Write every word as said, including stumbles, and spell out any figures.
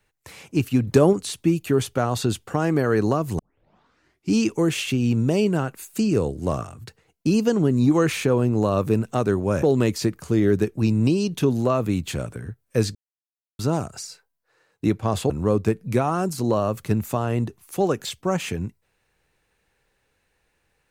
If you don't speak your spouse's primary love language, he or she may not feel loved, even when you are showing love in other ways. The Bible makes it clear that we need to love each other as God loves us. The Apostle wrote that God's love can find full expression